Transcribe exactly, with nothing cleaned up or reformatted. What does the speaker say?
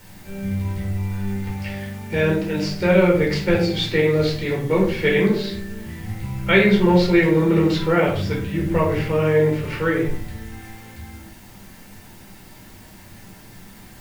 And instead of expensive stainless steel boat fittings, I use mostly aluminum scraps that you probably find for free.